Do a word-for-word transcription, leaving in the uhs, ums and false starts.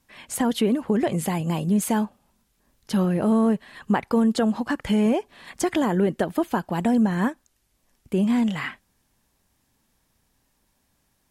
Sau chuyến huấn luyện dài ngày như sau. Trời ơi, mặt con trông hốc hác thế, chắc là luyện tập vất vả quá đôi má. Tiếng Hàn là